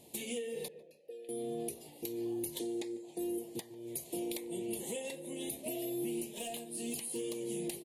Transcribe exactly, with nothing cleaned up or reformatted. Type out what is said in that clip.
Yeah. And every baby has to see you.